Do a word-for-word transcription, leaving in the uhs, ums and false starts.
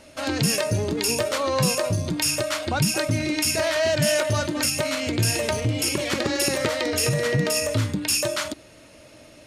बंदगी तेरे बंदगी नहीं है।